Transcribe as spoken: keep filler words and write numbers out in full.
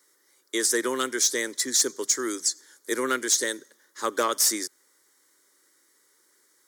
is they don't understand two simple truths. They don't understand how God sees